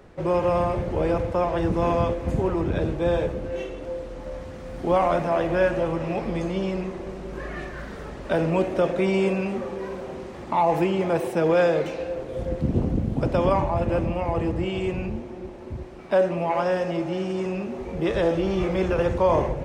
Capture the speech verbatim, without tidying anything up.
ويتعظ أولو الألباب. وعد عباده المؤمنين المتقين عظيم الثواب، وتوعد المعرضين المعاندين بأليم العقاب.